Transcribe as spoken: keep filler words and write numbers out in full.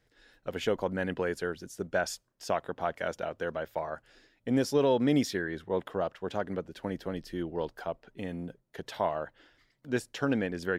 of a show called Men in Blazers. It's the best soccer podcast out there by far. In this little mini-series, World Corrupt, we're talking about the twenty twenty-two World Cup in Qatar. This tournament is very